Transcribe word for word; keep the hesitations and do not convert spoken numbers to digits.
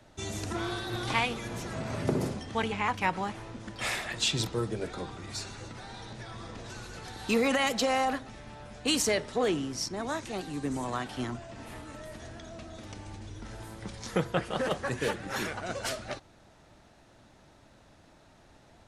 Hey, what do you have, cowboy? Cheeseburger and a Coke, please. You hear that, Jed? He said please. Now, why can't you be more like him?